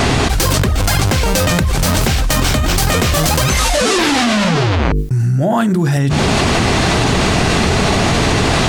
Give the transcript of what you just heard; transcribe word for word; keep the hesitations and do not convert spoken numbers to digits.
Moin, du Held.